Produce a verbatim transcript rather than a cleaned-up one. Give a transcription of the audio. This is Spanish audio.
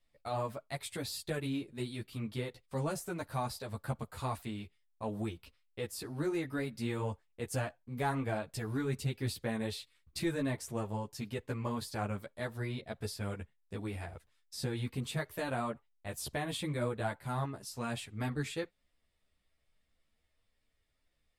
of extra study that you can get for less than the cost of a cup of coffee a week. It's really a great deal. It's a ganga to really take your Spanish to the next level, to get the most out of every episode that we have. So you can check that out at Spanishandgo.com slash membership.